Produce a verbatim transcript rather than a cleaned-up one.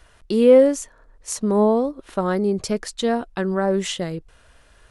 Ears small, fine in texture and rose shape.